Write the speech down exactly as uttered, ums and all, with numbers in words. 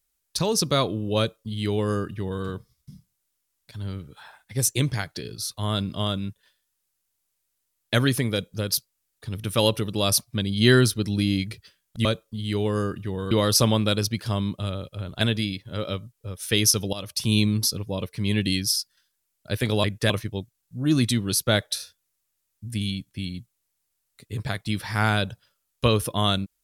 tell us about what your your kind of, I guess, impact is on on everything that that's kind of developed over the last many years with League. But you're you're you are someone that has become a, an entity, a, a face of a lot of teams and a lot of communities. I think a lot of people really do respect the the impact you've had both on